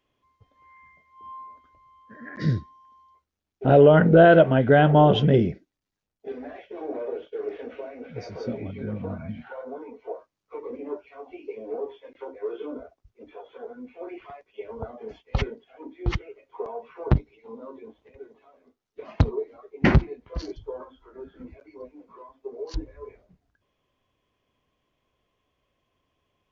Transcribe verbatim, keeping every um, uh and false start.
I learned that at my grandma's knee. This is something I do on here.